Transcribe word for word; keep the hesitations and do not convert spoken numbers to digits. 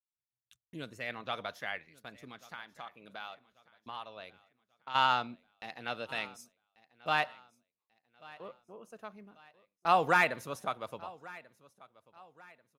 You know, they say I don't talk about strategy. Spend too much time talking about modeling um, and other things. But what, what was I talking about? Oh, right. I'm supposed to talk about football. Oh, right. I'm supposed to talk about football. Oh, right. I'm supposed